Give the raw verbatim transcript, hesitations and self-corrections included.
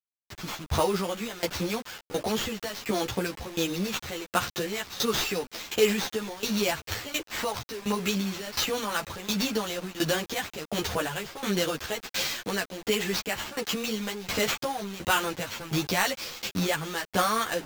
qui s'y prend aujourd'hui à Matignon pour consultation entre le Premier ministre et les partenaires sociaux. Et justement, hier, très forte mobilisation dans l'après-midi dans les rues de Dunkerque contre la réforme des retraites. On a compté jusqu'à cinq mille manifestants emmenés par l'intersyndicale. Hier matin,